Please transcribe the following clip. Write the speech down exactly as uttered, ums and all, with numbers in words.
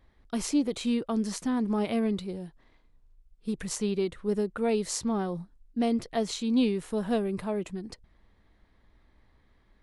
"I see that you understand my errand here," he proceeded with a grave smile, meant, as she knew, for her encouragement.